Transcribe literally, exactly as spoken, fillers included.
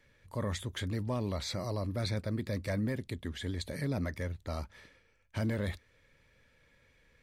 Korostukseni vallassa alan väsätä mitenkään merkityksellistä elämäkertaa. Hän erehti.